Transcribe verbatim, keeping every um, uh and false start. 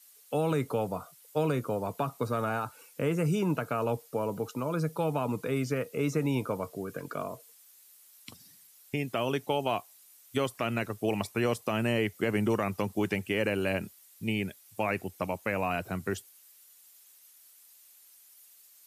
oli kova, oli kova, pakko sanoa. Ja ei se hintakaan loppujen lopuksi, no oli se kova, mutta ei se, ei se niin kova kuitenkaan ole. Hinta oli kova jostain näkökulmasta, jostain ei. Kevin Durant on kuitenkin edelleen niin vaikuttava pelaaja, että hän pystyy